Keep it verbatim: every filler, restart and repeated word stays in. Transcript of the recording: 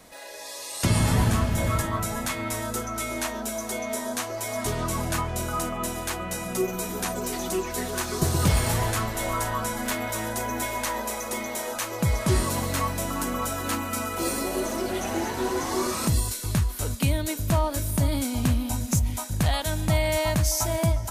Forgive me for the things that I never said